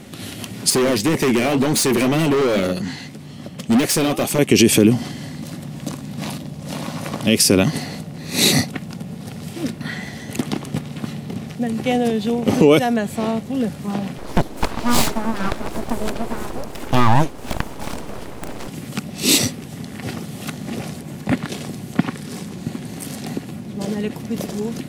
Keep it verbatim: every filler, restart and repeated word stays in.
C'est H D intégral, donc c'est vraiment là, euh, une excellente affaire que j'ai fait là. Excellent. Mannequin un jour, pour ouais. à ma soeur, pour le faire. Ah ouais. Je m'en allais couper du bois.